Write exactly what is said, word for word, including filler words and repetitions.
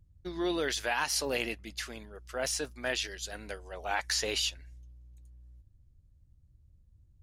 New rulers vacillated between repressive measures and their relaxation.